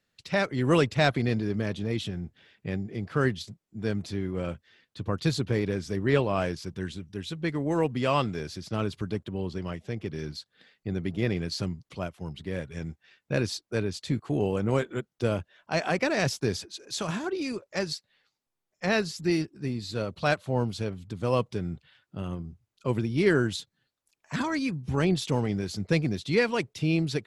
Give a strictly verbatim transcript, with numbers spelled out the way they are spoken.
tap, you're really tapping into the imagination and encourage them to, uh, to participate as they realize that there's a, there's a bigger world beyond this. It's not as predictable as they might think it is in the beginning, as some platforms get. And that is, that is too cool. And what, uh, I, I got to ask this. So how do you, as, as the, these uh, platforms have developed and um, over the years, how are you brainstorming this and thinking this? Do you have like teams that